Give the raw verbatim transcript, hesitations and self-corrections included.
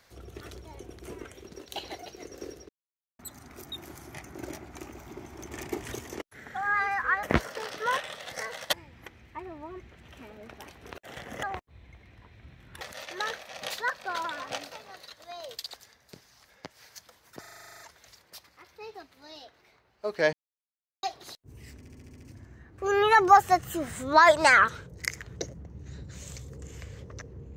Okay. We need a bus that's right now.